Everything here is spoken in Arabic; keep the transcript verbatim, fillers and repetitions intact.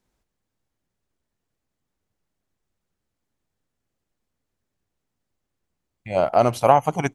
يعني انا بصراحه فكره